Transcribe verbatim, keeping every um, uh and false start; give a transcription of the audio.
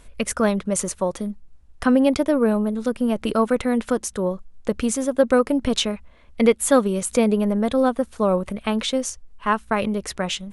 exclaimed Missus Fulton, coming into the room and looking at the overturned footstool, the pieces of the broken pitcher, and at Sylvia standing in the middle of the floor with an anxious, half-frightened expression.